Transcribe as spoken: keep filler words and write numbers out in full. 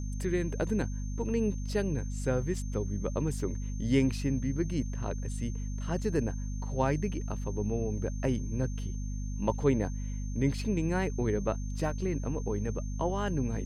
Restaurant ꯑꯗꯨꯅ ꯄꯨꯛꯅꯤꯡ ꯆꯪꯅ ꯁꯔꯚꯤꯁ ꯇꯧꯕꯤꯕ ꯑꯃꯁꯨꯡ ꯌꯦꯡꯁꯤꯟꯕꯤꯕꯒꯤ ꯊꯥꯛ ꯑꯁꯤ ꯊꯥꯖꯗꯅ ꯈ꯭ꯋꯥꯏꯗꯒꯤ ꯑꯐꯕ ꯃꯑꯣꯡꯗ ꯑꯩ ꯉꯛꯈꯤ ꯫ ꯃꯈꯣꯏꯅ ꯅꯤꯡꯁꯤꯡꯅꯤꯡꯉꯥꯏ ꯑꯣꯏꯔꯕ ꯆꯥꯛꯂꯦꯟ ꯑꯃ ꯑꯣꯏꯅꯕ ꯑꯋꯥ-ꯅꯨꯡꯉꯥꯏ